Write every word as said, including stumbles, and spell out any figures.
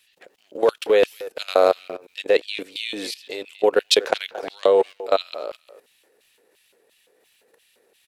worked with, uh, that you've used in order to kind of grow uh,